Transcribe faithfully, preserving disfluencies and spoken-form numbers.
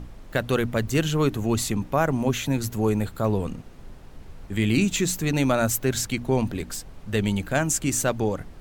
который поддерживает восемь пар мощных сдвоенных колонн. Величественный монастырский комплекс, Доминиканский собор,